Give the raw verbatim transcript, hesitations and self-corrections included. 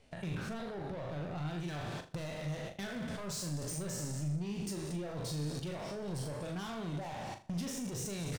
incredible book. Uh, you know, that every person that's listening, you need to be able to get a hold of this book. But not only that, you just need to stay in